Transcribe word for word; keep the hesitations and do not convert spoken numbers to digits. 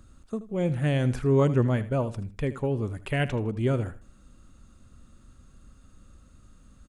slip one hand through under my belt and take hold of the cantle with the other.